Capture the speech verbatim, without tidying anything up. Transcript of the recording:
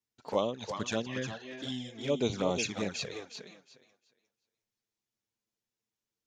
Kła niespodzianie i nie odezwała się więcej.